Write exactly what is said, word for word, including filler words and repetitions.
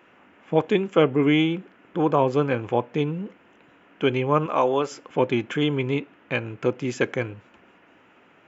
fourteen February two thousand fourteen, twenty-one hours forty-three minutes and thirty seconds.